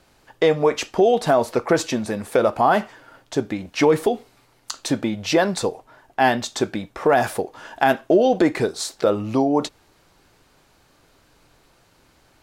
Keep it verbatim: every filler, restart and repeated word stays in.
in which Paul tells the Christians in Philippi to be joyful, to be gentle, and to be prayerful, and all because the Lord